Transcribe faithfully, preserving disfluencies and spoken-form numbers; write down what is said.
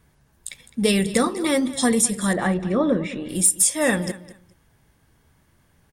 Their dominant political ideology is termed